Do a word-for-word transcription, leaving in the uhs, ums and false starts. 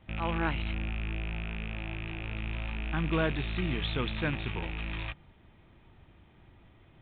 All right. I'm glad to see you're so sensible.